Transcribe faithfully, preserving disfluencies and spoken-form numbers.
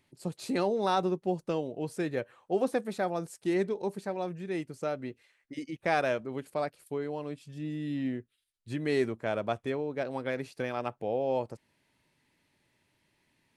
Só tinha um lado do portão, ou seja, ou você fechava o lado esquerdo ou fechava o lado direito, sabe? E, e, cara, eu vou te falar que foi uma noite de, de medo, cara. Bateu ga- uma galera estranha lá na porta.